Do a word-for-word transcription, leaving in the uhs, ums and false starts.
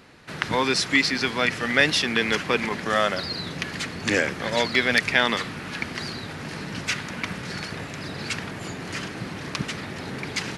All the species of life are mentioned in the Padma Purana. Yeah. All given account of.